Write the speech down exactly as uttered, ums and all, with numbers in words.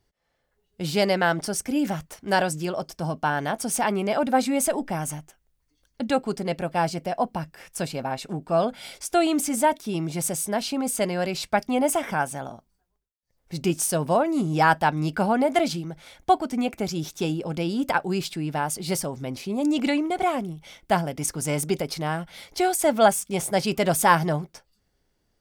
Že nemám co skrývat, na rozdíl od toho pána, co se ani neodvažuje se ukázat. Dokud neprokážete opak, což je váš úkol, stojím si za tím, že se s našimi seniory špatně nezacházelo. Vždyť jsou volní, já tam nikoho nedržím. Pokud někteří chtějí odejít a ujišťují vás, že jsou v menšině, nikdo jim nebrání. Tahle diskuze je zbytečná. Čeho se vlastně snažíte dosáhnout?